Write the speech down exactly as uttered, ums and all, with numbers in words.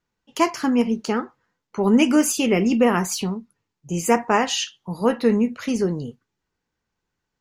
quatre Américains pour négocier la libération des Apaches retenus prisonniers.